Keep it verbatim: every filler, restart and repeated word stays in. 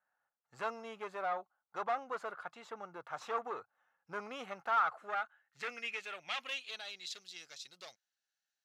जोंनि गेजेराव गोबां बोसोर खाथि सोमोन्दो थासेयावबो नोंनि हेंथा आखुआ जोंनि गेजेराव माब्रै एना एनि सोमजिहोगासिनो दं।